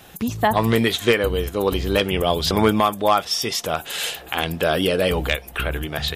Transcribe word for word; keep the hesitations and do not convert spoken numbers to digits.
Ibiza. I'm in this villa with all these Lemmy rolls, and I'm with my wife's sister, and uh, yeah, they all get incredibly messy.